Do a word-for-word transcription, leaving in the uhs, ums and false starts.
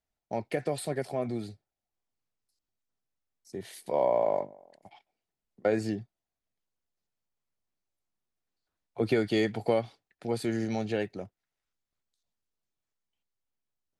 En quatorze cent quatre-vingt-douze. C'est fort. Vas-y. Ok, ok. Pourquoi? Pourquoi ce jugement direct là?